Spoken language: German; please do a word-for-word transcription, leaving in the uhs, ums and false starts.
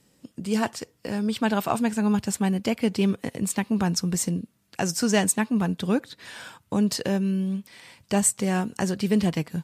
die hat äh, mich mal darauf aufmerksam gemacht, dass meine Decke dem äh, ins Nackenband so ein bisschen, also zu sehr ins Nackenband drückt und ähm, dass der, also die Winterdecke,